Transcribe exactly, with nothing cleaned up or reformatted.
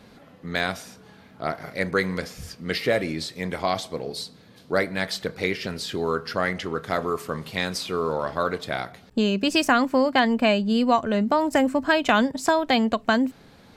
meth uh, and bring machetes into hospitals right next to patients who are trying to recover from cancer or a heart attack. 而 B C 省府近期已獲聯邦政府批准修訂毒品